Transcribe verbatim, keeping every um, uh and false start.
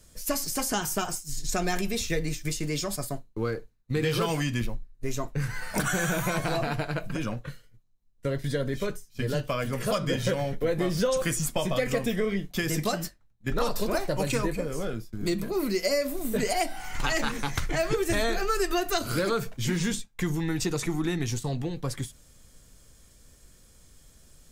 Ça, ça, ça, ça, ça, ça m'est arrivé, je vais chez des gens, ça sent. Ouais. Mais des gens, oui, des gens. Des gens. Des gens. T'aurais pu dire des potes. C'est là, par exemple, quoi, des gens. Ouais, des gens. Je précise pas. C'est quelle catégorie? Des potes? Des non, potes, trop tard, t'as pas dit des potes. Mais pourquoi vous voulez. Eh, vous, vous voulez. Eh, vous, vous êtes vraiment des bâtards. Les meufs, je veux juste que vous me mettiez dans ce que vous voulez, mais je sens bon parce que.